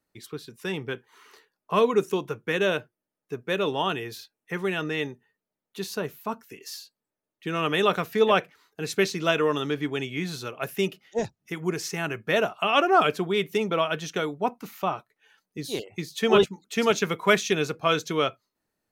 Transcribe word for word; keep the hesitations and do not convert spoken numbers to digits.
explicit theme. But I would have thought the better the better line is every now and then just say, fuck this. Do you know what I mean? Like, I feel yeah. like, and especially later on in the movie when he uses it, I think yeah. it would have sounded better. I don't know. It's a weird thing, but I just go, what the fuck is, yeah. is too well, much too much of a question as opposed to a,